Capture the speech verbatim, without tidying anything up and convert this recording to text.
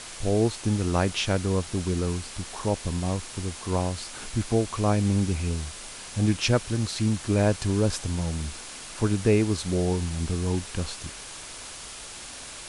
paused in the light shadow of the willows to crop a mouthful of grass before climbing the hill, and the chaplain seemed glad to rest a moment, for the day was warm and the road dusty.